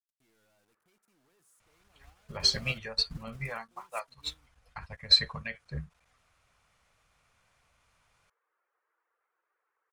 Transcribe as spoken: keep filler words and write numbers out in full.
Las semillas no enviarán más datos hasta que se conecten.